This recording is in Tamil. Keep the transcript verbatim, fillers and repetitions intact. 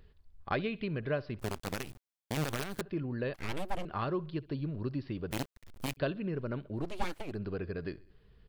ஐஐடி மெட்ராஸை பொறுத்தவரை இந்த வளாகத்தில் உள்ள அனைவரின் ஆரோக்கியத்தையும் உறுதி செய்வதில் இக்கல்வி நிறுவனம் உறுதியாக இருந்து வருகிறது.